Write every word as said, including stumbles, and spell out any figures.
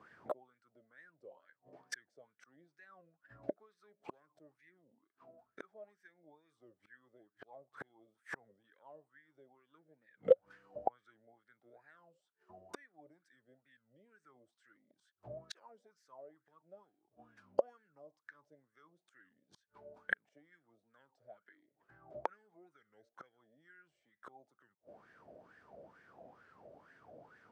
Calling to the Mandai, take some trees down because they blocked the view. The funny thing was, the view they blocked was from the R V they were living in. Once they moved into the house, they wouldn't even be near those trees. So I said sorry, but no, I am not cutting those trees. And she was not happy. And over the next couple of years, she called to complain.